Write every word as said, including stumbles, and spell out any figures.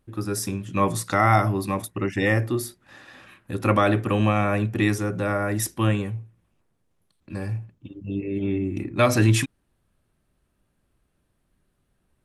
assim, de novos carros, novos projetos. Eu trabalho para uma empresa da Espanha, né? E, nossa, a gente